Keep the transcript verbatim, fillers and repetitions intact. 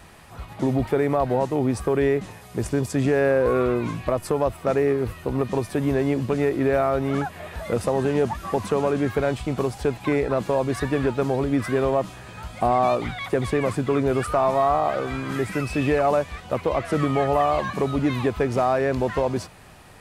klubu, který má bohatou historii. Myslím si, že pracovat tady v tomhle prostředí není úplně ideální. Samozřejmě potřebovali by finanční prostředky na to, aby se těm dětem mohli víc věnovat a těm se jim asi tolik nedostává. Myslím si, že ale tato akce by mohla probudit v dětech zájem o to, aby